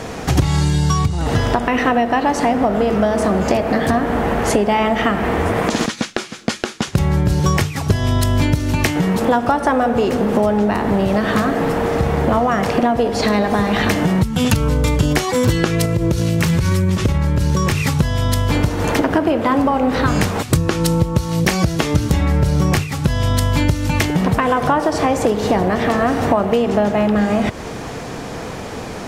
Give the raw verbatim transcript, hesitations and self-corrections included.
ต่อไปค่ะเบลก็จะใช้หัวบีบเบอร์สองสิบเจ็ดนะคะสีแดงค่ะเราก็จะมาบีบวนแบบนี้นะคะระหว่างที่เราบีบชายระบายค่ะแล้วก็บีบด้านบนค่ะต่อไปเราก็จะใช้สีเขียวนะคะหัวบีบเบอร์ใบไม้